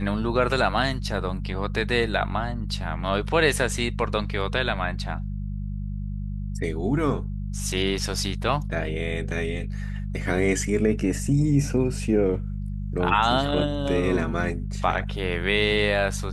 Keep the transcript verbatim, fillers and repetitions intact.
En un lugar de la Mancha, Don Quijote de la Mancha. Me voy por esa, sí, por Don Quijote de la Mancha. ¿Seguro? Sí, Sosito. Está bien, está bien. Déjame decirle que sí, socio. Don Quijote de la Ah, para Mancha. que veas,